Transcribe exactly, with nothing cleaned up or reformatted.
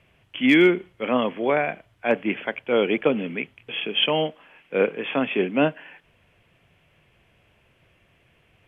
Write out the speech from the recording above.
qui, eux, renvoient à des facteurs économiques. Ce sont euh, essentiellement